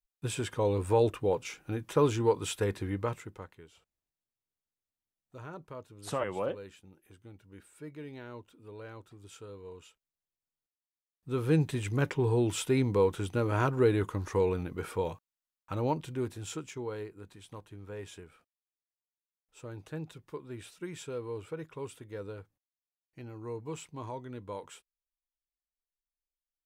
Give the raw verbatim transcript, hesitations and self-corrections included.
This is called a volt watch, and it tells you what the state of your battery pack is. The hard part of this Sorry, installation what? is going to be figuring out the layout of the servos. The vintage metal-hulled steamboat has never had radio control in it before, and I want to do it in such a way that it's not invasive. So I intend to put these three servos very close together in a robust mahogany box.